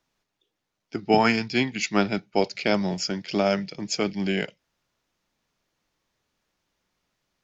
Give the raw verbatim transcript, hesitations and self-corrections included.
The boy and the Englishman had bought camels and climbed uncertainly